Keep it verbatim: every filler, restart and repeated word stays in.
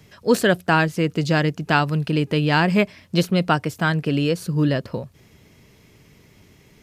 उस रफ्तार से तिजारती ताउन के लिए तैयार है जिसमें पाकिस्तान के लिए सहूलत हो।